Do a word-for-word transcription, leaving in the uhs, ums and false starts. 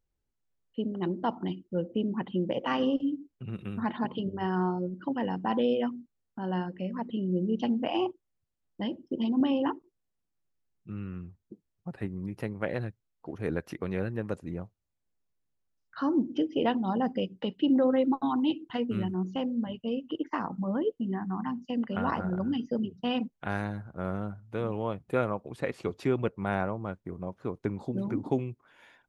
phim ngắn tập này, rồi phim hoạt hình vẽ tay ấy. Ừ, ừ. Hoạt hoạt hình mà không phải là ba D đâu, mà là cái hoạt hình giống như tranh vẽ. Đấy, chị thấy nó mê lắm. Ừ. Hoạt hình như tranh vẽ là cụ thể là chị có nhớ nhân vật gì không? Không, chứ chị đang nói là cái cái phim Doraemon ấy, thay vì là Ừ. nó xem mấy cái kỹ xảo mới thì là nó đang xem cái À loại mà giống à ngày xưa mình xem. à à, tức là đúng rồi, tức là nó cũng sẽ kiểu chưa mượt mà đâu mà kiểu nó kiểu từng khung từng Đúng, khung